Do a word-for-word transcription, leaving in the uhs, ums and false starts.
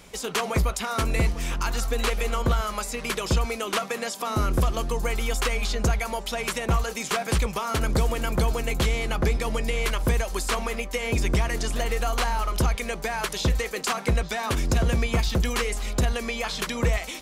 So don't waste my time then, I just been living online. My city don't show me no love and that's fine. Fuck local radio stations, I got more plays than all of these rappers combined. I'm going, I'm going again, I've been going in. I'm fed up with so many things, I gotta just let it all out. I'm talking about the shit they've been talking about, telling me I should do this, telling me I should do that.